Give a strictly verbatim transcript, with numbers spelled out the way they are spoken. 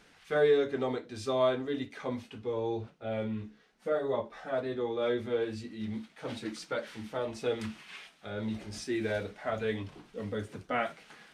very ergonomic design, really comfortable, um, very well padded all over, as you, you come to expect from Phantom. Um, you can see there the padding on both the back